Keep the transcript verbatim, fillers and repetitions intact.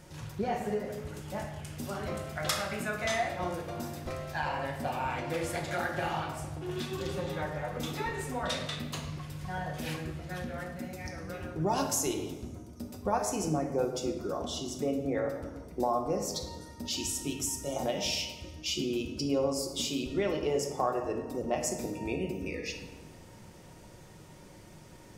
Yes, it is. Yep. What? Are the puppies okay? Oh, they're fine. Ah, they're fine. They're such guard dogs. They're such guard dogs. What are you doing this morning? Not a kind of darn thing. I gotta run up. Roxy. Roxy's my go-to girl. She's been here longest. She speaks Spanish. She deals, she really is part of the, the Mexican community here. She,